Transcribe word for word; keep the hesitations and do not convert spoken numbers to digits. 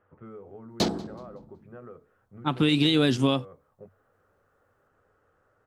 un peu relou, et cetera. Alors qu'au final, nous, un peu aigri, ouais, je vois. Euh,